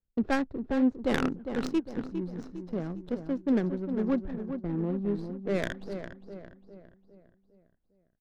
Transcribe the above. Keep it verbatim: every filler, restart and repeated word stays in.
In fact, it bends down, for Seepson uses his tail just as the members of the woodpecker family use theirs.